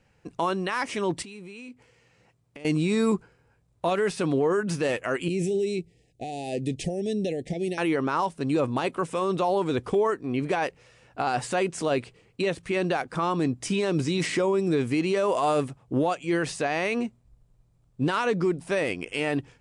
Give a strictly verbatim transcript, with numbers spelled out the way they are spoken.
on national T V and you utter some words that are easily uh, determined that are coming out of your mouth, and you have microphones all over the court, and you've got uh, sites like E S P N dot com and T M Z showing the video of what you're saying, not a good thing. And